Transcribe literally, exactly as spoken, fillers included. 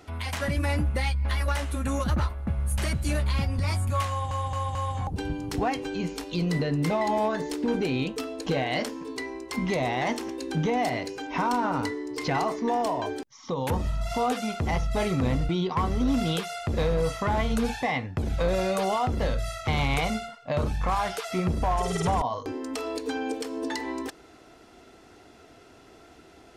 experiment that I want to do about. Stay tuned and let's go! What is in the nose today? Guess, guess, guess. Ha! Charles Law. So, for this experiment, we only need a frying pan, a water, and a crushed ping pong ball.